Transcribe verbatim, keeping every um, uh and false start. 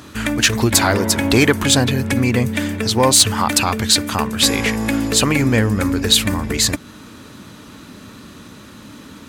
which includes highlights of data presented at the meeting, as well as some hot topics of conversation. Some of you may remember this from our recent